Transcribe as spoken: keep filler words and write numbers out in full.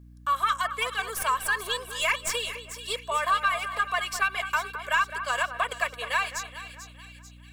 अहाँ अतेक अनुशासनहीन किएक छी? ई पढ़ब आ एकटा परीक्षामे अंक प्राप्त करब बड्ड कठिन अछि।